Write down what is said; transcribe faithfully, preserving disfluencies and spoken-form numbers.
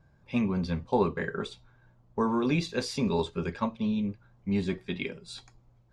"Penguins and Polar Bears" were released as singles with accompanying music videos.